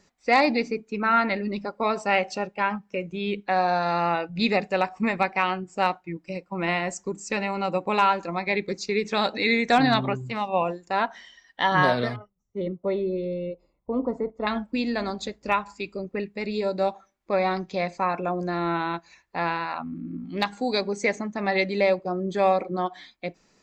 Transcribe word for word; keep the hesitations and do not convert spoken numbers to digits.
Se hai due settimane, l'unica cosa è cerca anche di eh, vivertela come vacanza più che come escursione una dopo l'altra, magari poi ci ritro- ritorni una Mm, prossima volta, eh, però vero. sì, poi comunque se è tranquillo, non c'è traffico in quel periodo, puoi anche farla una, ehm, una fuga così a Santa Maria di Leuca un giorno e